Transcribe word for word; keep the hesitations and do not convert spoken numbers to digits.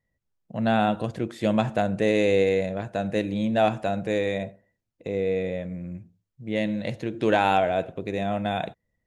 Una construcción bastante, bastante linda, bastante eh, bien estructurada, ¿verdad? Tipo que tenga una,